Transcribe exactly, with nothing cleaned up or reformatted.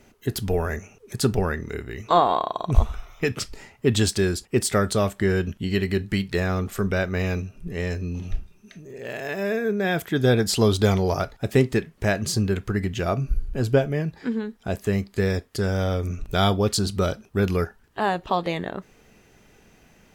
It's boring. It's a boring movie. Aww. It, it just is. It starts off good. You get a good beat down from Batman, and, and after that it slows down a lot. I think that Pattinson did a pretty good job as Batman. Mm-hmm. I think that, um, ah, what's his butt? Riddler. Uh, Paul Dano.